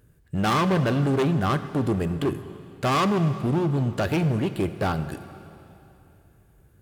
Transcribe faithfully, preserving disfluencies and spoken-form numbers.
நாம நல்லுரை நாட்டுதுமென்று தாமும் குருவும் தகைமொழி கேட்டாங்கு.